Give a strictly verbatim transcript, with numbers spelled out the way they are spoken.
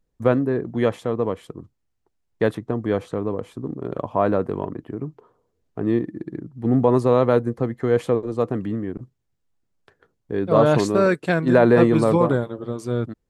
Ben de bu yaşlarda başladım. Gerçekten bu yaşlarda başladım. Ee, hala devam ediyorum. Hani e, bunun bana zarar verdiğini tabii ki o yaşlarda zaten bilmiyorum. Ee, Ya o Daha sonra yaşta kendin ilerleyen tabii zor yıllarda yani biraz, evet.